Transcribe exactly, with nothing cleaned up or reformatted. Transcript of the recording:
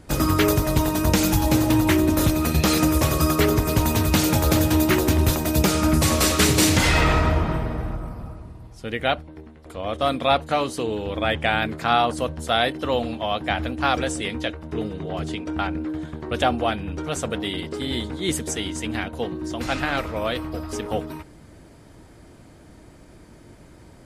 สวัสดีครับขอต้อนรับเข้าสู่รายการข่าวสดสายตรงออกอากาศทั้งภาพและเสียงจากกรุงวอชิงตันประจำวันพฤหัสบดีที่ยี่สิบสี่สิงหาคมสองพันห้าร้อยหกสิบหก